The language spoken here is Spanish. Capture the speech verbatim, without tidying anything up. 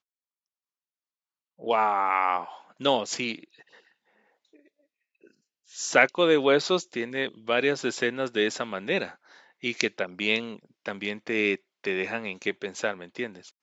Wow. No, sí, Saco de Huesos tiene varias escenas de esa manera y que también, también te, te dejan en qué pensar, ¿me entiendes?